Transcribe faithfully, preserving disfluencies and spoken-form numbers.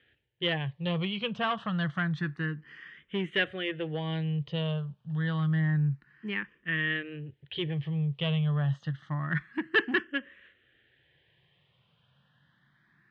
Yeah, no, but you can tell from their friendship that he's definitely the one to reel him in. Yeah. And keep him from getting arrested for.